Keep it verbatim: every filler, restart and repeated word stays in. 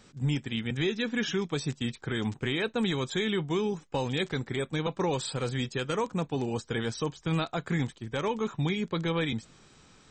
Дмитрий Медведев решил посетить Крым. При этом его целью был вполне конкретный вопрос развития дорог на полуострове. Собственно, о крымских дорогах мы и поговорим.